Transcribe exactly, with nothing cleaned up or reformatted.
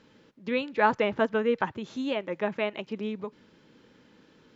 during Joel's twenty-first birthday party, he and the girlfriend actually broke